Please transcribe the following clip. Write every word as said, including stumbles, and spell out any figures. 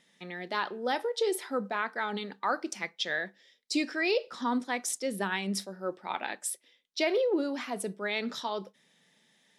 that leverages her background in architecture to create complex designs for her products. Jenny Wu has a brand called